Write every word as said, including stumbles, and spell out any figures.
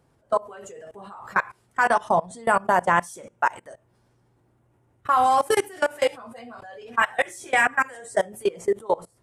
都不会觉得不好看。它的红是让大家显白的。好哦，所以这个非常非常的厉害，而且啊，它的绳子也是做